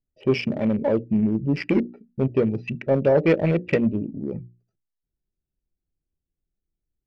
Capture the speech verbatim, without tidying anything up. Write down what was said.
Zwischen einem alten Möbelstück und der Musikanlage eine Pendeluhr.